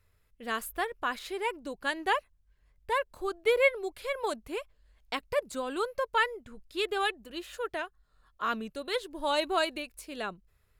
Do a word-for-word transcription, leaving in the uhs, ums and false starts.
রাস্তার পাশের এক দোকানদার তার খদ্দেরের মুখের মধ্যে একটা জ্বলন্ত পান ঢুকিয়ে দেওয়ার দৃশ্যটা আমি তো বেশ ভয়ে ভয়ে দেখছিলাম।